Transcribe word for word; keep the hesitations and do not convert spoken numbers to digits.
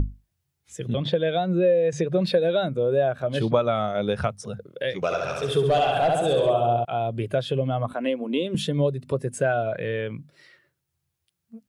סרטון של ערן זה סרטון של ערן, אתה יודע, חמש... שהוא בא ל-אחת עשרה. שהוא בא ל-אחת עשרה. שהוא בא ל-אחת עשרה, או הביתה שלו מהמחנה אימונים, שמאוד התפוצצה.